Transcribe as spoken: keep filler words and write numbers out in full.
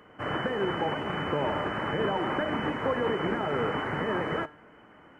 del momento, el auténtico y original, el